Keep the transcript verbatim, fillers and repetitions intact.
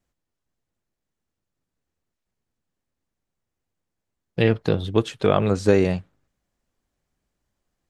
ايه بتظبطش، بتبقى عاملة ازاي يعني؟